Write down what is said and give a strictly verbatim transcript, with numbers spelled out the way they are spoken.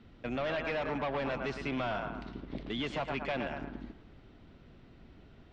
El novena queda rumba buena décima, belleza africana.